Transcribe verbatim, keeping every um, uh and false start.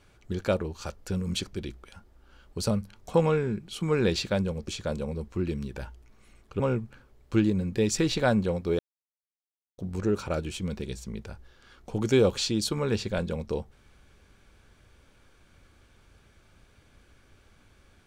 밀가루 같은 음식들이 있고요. 우선 콩을 이십사 시간 정도, 두 시간 정도 불립니다. 콩을 불리는데 세 시간 정도의 물을 갈아주시면 되겠습니다. 고기도 역시 이십사 시간 정도